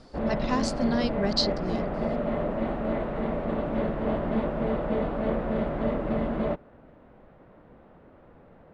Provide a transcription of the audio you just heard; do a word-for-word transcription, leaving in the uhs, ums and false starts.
I passed the night wretchedly.